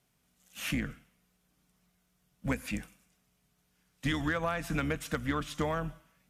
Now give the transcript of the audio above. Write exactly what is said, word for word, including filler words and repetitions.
here with you. Do you realize in the midst of your storm,